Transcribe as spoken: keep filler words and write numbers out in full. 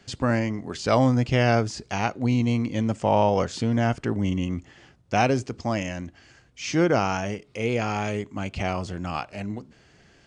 Spring, we're selling the calves at weaning in the fall or soon after weaning. That is the plan. Should I A I my cows or not? And